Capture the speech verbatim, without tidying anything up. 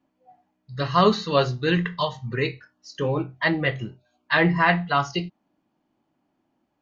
The house was built of brick, stone and metal, and had plastic.